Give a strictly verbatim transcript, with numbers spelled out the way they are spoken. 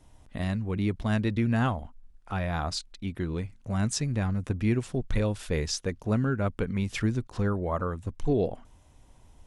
"And what do you plan to do now?" I asked eagerly, glancing down at the beautiful pale face that glimmered up at me through the clear water of the pool.